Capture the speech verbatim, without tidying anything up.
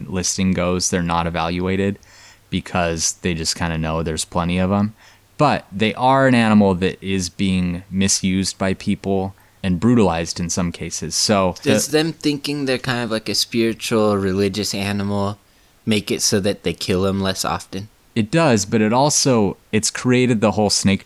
listing goes, they're not evaluated because they just kind of know there's plenty of them. But they are an animal that is being misused by people and brutalized in some cases. So does the, them thinking they're kind of like a spiritual, religious animal make it so that they kill them less often? It does, but it also, it's created the whole snake